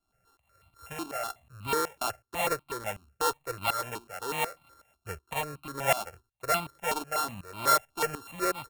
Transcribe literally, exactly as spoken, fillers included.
iba yo a parte la entonces grande tarea de continuar transformando las condiciones